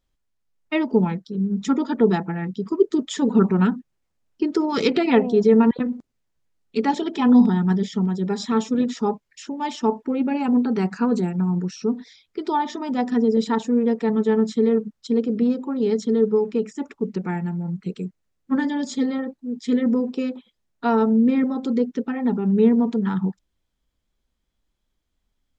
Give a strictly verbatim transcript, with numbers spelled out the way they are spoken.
এরকম আর কি, ছোটখাটো ব্যাপার আর কি, খুবই তুচ্ছ ঘটনা। কিন্তু এটাই আর কি, হুম। যে মানে এটা আসলে কেন হয় আমাদের সমাজে, বা শাশুড়ির সব সময় সব পরিবারে এমনটা দেখাও যায় না অবশ্য, কিন্তু অনেক সময় দেখা যায় যে শাশুড়িরা কেন যেন ছেলের ছেলেকে বিয়ে করিয়ে ছেলের বউকে একসেপ্ট করতে পারে না মন থেকে। মনে হয় যেন ছেলের ছেলের বউকে আহ মেয়ের মতো দেখতে পারে না, বা মেয়ের মতো না হোক।